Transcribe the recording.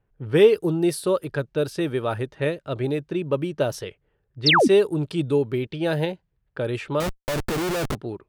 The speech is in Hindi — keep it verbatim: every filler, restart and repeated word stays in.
वे उन्नीस सौ इकहत्तर से विवाहित हैं अभिनेत्री बबीता से, जिनसे उनकी दो बेटियाँ हैं, करिश्मा और करीना कपूर।